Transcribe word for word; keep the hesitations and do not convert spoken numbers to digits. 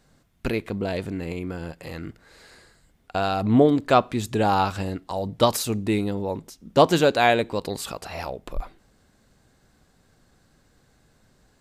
prikken blijven nemen en uh, mondkapjes dragen en al dat soort dingen. Want dat is uiteindelijk wat ons gaat helpen.